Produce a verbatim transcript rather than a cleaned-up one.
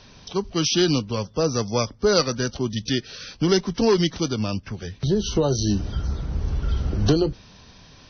Reprochés ne doivent pas avoir peur d'être audités. Nous l'écoutons au micro de Mantouré. J'ai choisi de ne